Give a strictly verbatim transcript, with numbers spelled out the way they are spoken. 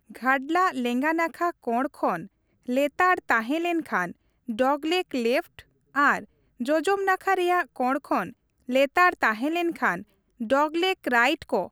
ᱜᱷᱟᱰᱞᱟᱜ ᱞᱮᱸᱜᱟ ᱱᱟᱠᱷᱟ ᱠᱚᱬ ᱠᱷᱚᱱ ᱞᱮᱛᱟᱲ ᱛᱟᱦᱮᱸ ᱞᱮᱱᱠᱷᱟᱱ ᱰᱚᱜᱽᱞᱮᱜᱽ ᱞᱮᱯᱷᱴ ᱟᱨ ᱡᱚᱡᱚᱢ ᱱᱟᱠᱷᱟ ᱨᱮᱭᱟᱜ ᱠᱚᱬ ᱠᱷᱚᱱ ᱞᱮᱛᱟᱲ ᱛᱟᱦᱮᱸ ᱞᱮᱱᱠᱷᱟᱱ ᱰᱚᱜᱽᱞᱮᱜᱽ ᱨᱟᱭᱤᱴ ᱠᱚ